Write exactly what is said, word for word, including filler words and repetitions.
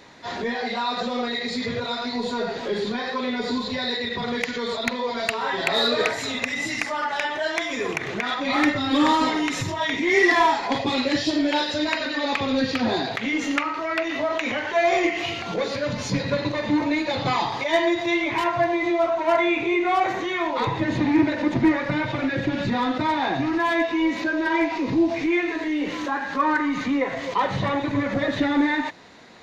मेरा इलाज हुआ, मैंने किसी भी तरह की उस स्मैक को नहीं महसूस किया, लेकिन परमेश्वर के उस अनुभव को महसूस किया। This is what I am telling you. मैं आपको यही बता रहा हूँ, God is my healer, और परमेश्वर मेरा चंगा करने वाला परमेश्वर है। He is not only for the headache, वो सिर्फ सिर दर्द को दूर नहीं करता। Anything happen in your body, He knows you. आपके शरीर में कुछ भी होता है, परमेश्वर जानता है। Tonight is the night who healed me, that God is here. आज शाम को वो शाम है